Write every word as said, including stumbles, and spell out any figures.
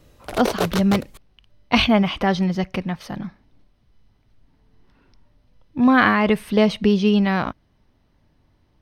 أصعب لما إحنا نحتاج نذكر نفسنا. ما أعرف ليش بيجينا